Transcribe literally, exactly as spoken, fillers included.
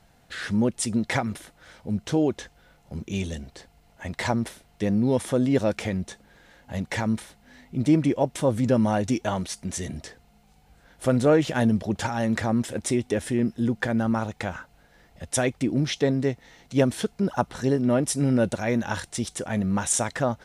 Schmutzigen Kampf um Tod, um Elend. Ein Kampf, der nur Verlierer kennt. Ein Kampf, in dem die Opfer wieder mal die Ärmsten sind. Von solch einem brutalen Kampf erzählt der Film Luca-Namarca. Er zeigt die Umstände, die am vierten April neunzehnhundertdreiundachtzig zu einem Massaker